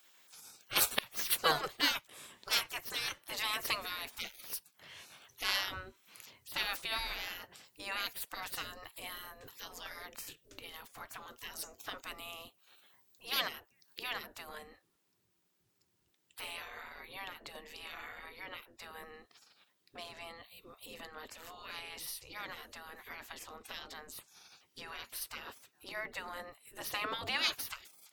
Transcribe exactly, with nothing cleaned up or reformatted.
So, like, it's not advancing very fast. Um, so if you're a U X person in a large, you know, Fortune one thousand company, you're not, you're not doing A R, you're not doing V R, you're not doing maybe even much voice, you're not doing artificial intelligence U X stuff. You're doing the same old U X stuff.